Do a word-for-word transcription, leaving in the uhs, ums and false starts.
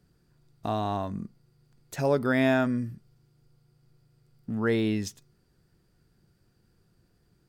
Um, Telegram raised